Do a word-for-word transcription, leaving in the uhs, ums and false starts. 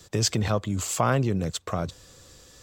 This can help you find your next project